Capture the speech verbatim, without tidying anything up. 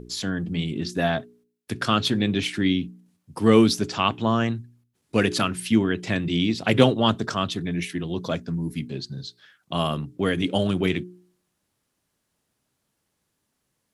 concerned me is that the concert industry grows the top line, but it's on fewer attendees. I don't want the concert industry to look like the movie business, um, where the only way to